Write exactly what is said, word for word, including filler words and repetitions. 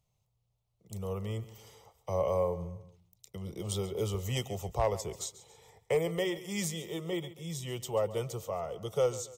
You know what I mean? Uh, um, it was it was a it was a vehicle for politics, and it made easy it made it easier to identify because